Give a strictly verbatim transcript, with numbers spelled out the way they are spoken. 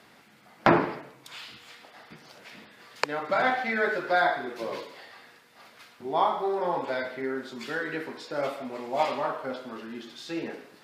Now back here at the back of the boat, a lot going on back here and some very different stuff from what a lot of our customers are used to seeing.